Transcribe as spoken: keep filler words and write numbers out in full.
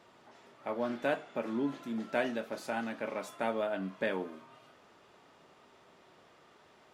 Aguantat per l'últim tall de façana que restava en peu.